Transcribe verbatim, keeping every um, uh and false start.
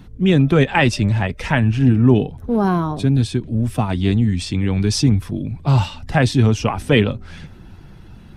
面对爱琴海看日落，哇，真的是无法言语形容的幸福啊！太适合耍废了。